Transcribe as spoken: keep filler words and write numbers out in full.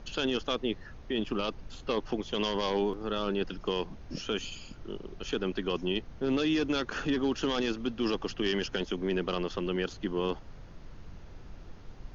W przestrzeni ostatnich pięciu lat stok funkcjonował realnie tylko sześć siedem tygodni. No i jednak jego utrzymanie zbyt dużo kosztuje mieszkańców gminy Baranów Sandomierski, bo